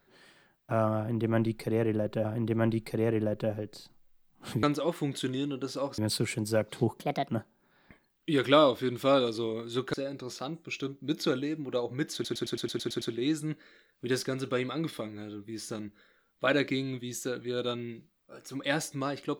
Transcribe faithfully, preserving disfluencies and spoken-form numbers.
äh, indem man die Karriereleiter, indem man die Karriereleiter halt... Kann es auch funktionieren und das auch... Wie man so schön sagt, hochklettert, ne? Ja klar, auf jeden Fall. Also so sehr interessant bestimmt mitzuerleben oder auch mitzulesen, wie das Ganze bei ihm angefangen hat und wie es dann weiterging, wie es da, wie er dann zum ersten Mal, ich glaube,